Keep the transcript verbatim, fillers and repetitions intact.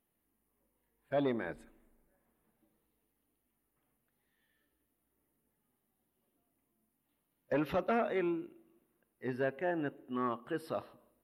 فلماذا؟ الفضائل إذا كانت ناقصة